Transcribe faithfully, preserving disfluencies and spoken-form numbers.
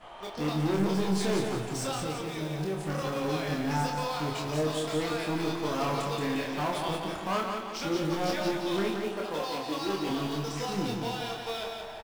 It never been safer to be taken in a different road than that which led straight from the corral to Granite House, but the cart should have had great difficulty to living in the tree.